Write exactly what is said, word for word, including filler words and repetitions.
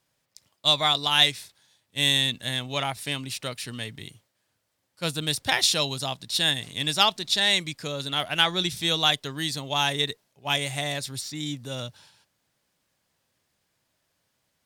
of our life and, and what our family structure may be. Because the Miss Pat show was off the chain. And it's off the chain because, and I, and I really feel like the reason why it why it has received the